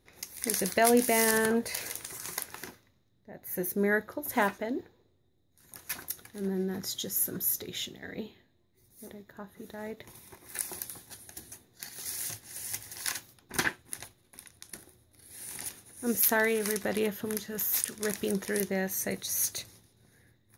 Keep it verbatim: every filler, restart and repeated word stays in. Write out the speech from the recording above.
There's a belly band that says Miracles Happen. And then that's just some stationery that I coffee dyed. I'm sorry everybody if I'm just ripping through this. I just